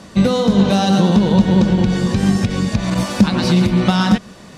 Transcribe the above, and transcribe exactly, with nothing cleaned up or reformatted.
가고 당신만